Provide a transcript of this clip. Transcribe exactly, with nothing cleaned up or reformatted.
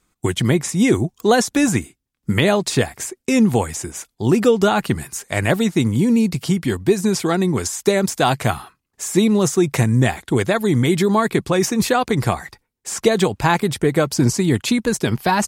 which makes you less busy. Mail checks, invoices, legal documents, and everything you need to keep your business running with Stamps dot com. Seamlessly connect with every major marketplace and shopping cart. Schedule package pickups and see your cheapest and fastest